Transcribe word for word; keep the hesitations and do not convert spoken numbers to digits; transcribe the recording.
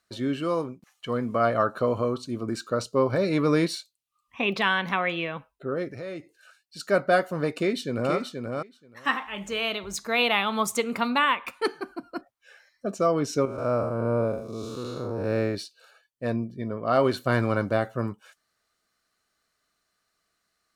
As usual, joined by our co-host, Ivelisse Crespo. Hey, Ivelisse. Hey, John. How are you? Great. Hey, just got back from vacation, huh? Vacation, huh? I did. It was great. I almost didn't come back. That's always so uh, and, you know, I always find when I'm back from